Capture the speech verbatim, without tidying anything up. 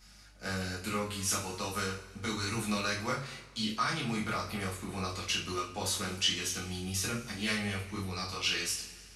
drogi zawodowe były równoległe i ani mój brat nie miał wpływu na to, czy byłem posłem, czy jestem ministrem, ani ja nie miałem wpływu na to, że jest